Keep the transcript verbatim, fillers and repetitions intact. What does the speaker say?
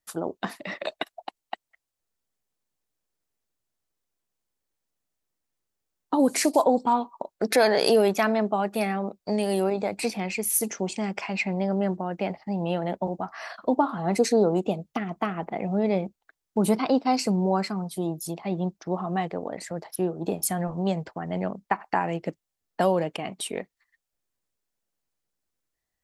死了我。哦，我吃过欧包，这里有一家面包店，然后那个有一点之前是私厨，现在开成那个面包店，它里面有那个欧包，欧包好像就是有一点大大的，然后有点，我觉得它一开始摸上去以及它已经煮好卖给我的时候，它就有一点像那种面团的那种大大的一个豆的感觉。